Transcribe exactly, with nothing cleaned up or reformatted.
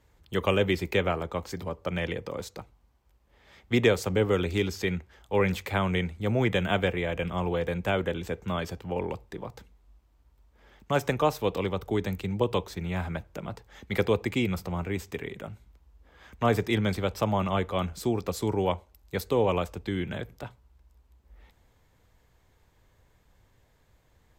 joka levisi keväällä kaksituhattaneljätoista. Videossa Beverly Hillsin, Orange Countyn ja muiden äveriäiden alueiden täydelliset naiset vollottivat. Naisten kasvot olivat kuitenkin botoksin jähmettämät, mikä tuotti kiinnostavan ristiriidan. Naiset ilmensivät samaan aikaan suurta surua ja stoalaista tyyneyttä.